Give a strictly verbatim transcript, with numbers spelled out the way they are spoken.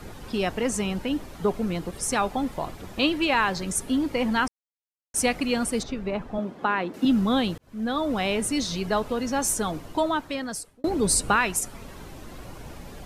que apresentem documento oficial com foto. Em viagens internacionais, se a criança estiver com o pai e mãe, não é exigida autorização. Com apenas um dos pais,